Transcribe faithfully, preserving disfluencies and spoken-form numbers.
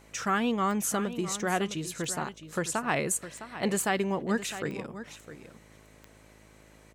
trying on some of these strategies for, si- for size and deciding what works for you.